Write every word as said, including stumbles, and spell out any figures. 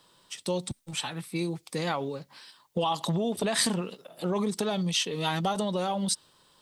تيشيرتات ومش عارف إيه وبتاع و وعاقبوه، وفي الآخر الراجل طلع مش يعني بعد ما ضيّعوا مس